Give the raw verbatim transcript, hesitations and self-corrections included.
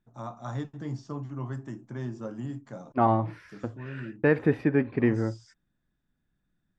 A, a retenção de noventa e três ali, cara, puta, Nossa, foi. deve ter sido incrível. Nossa.